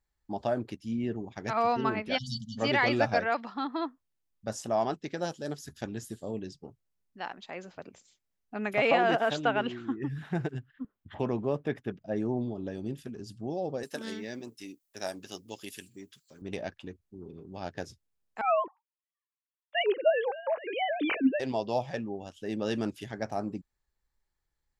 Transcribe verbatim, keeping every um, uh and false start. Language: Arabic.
مطاعم كتير وحاجات اه، كتير، ما هي وانت في عايزه حاجات كتير تجربي عايزة كل حاجه. اجربها. بس لو عملتي كده هتلاقي نفسك فلستي في اول اسبوع. لا مش عايزة افلس، انا جاية فحاولي اشتغل. تخلي خروجاتك تبقى يوم ولا يومين في الاسبوع، وبقيه مم. الايام انت بتعملي بتطبخي في البيت وبتعملي اكلك و- وهكذا. الموضوع حلو، وهتلاقي دايما في حاجات عندك